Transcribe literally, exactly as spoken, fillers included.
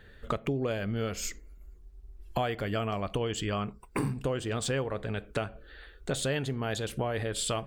jotka tulee myös aikajanalla toisiaan, toisiaan seuraten, että tässä ensimmäisessä vaiheessa